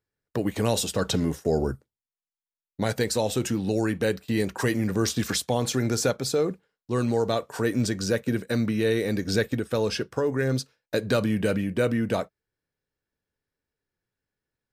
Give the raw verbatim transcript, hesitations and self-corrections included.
but we can also start to move forward. My thanks also to Lori Bedke and Creighton University for sponsoring this episode. Learn more about Creighton's Executive M B A and Executive Fellowship programs at w w w dot